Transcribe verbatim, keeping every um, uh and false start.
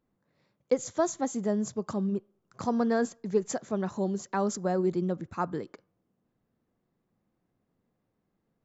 Its first residents were com- commoners evicted from their homes elsewhere within the Republic.